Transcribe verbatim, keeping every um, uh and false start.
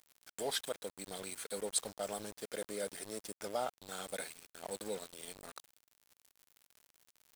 vo štvrtok by mali v Európskom parlamente prebiehať hneď dva návrhy na odvolanie